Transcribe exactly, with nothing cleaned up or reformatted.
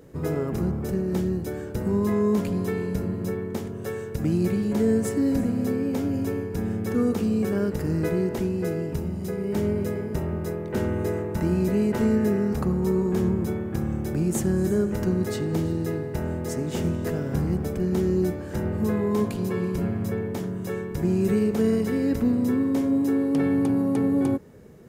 मेरी नजरें तो गीला करती है, तेरे दिल को भी सनम तुझ से शिकायत होगी मेरे महबूब।